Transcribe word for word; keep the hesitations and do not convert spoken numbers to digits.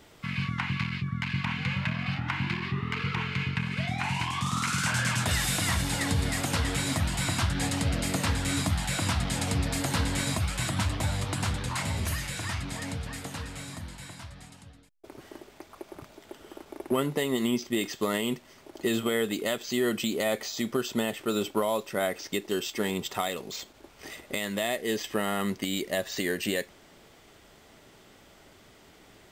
One thing that needs to be explained is where the F-Zero G X Super Smash Bros. Brawl tracks get their strange titles. And that is from the F-Zero G X.